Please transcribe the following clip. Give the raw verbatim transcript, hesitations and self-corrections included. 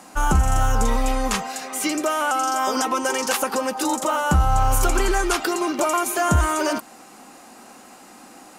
Simba, una bandana in testa come Tupac. Sto brillando come un posta.